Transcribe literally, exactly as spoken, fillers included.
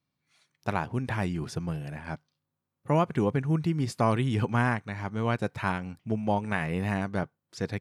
ตลาดหุ้นไทยอยู่เสมอนะครับเพราะว่าถือว่าเป็นหุ้นที่มีสตอรี่เยอะมากนะครับไม่ว่าจะทางมุมมองไหนนะฮะแบบเศรษฐ